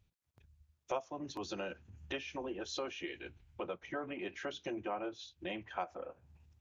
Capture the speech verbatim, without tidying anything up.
Thuthlam's was additionally associated with a purely Etruscan goddess named Catha.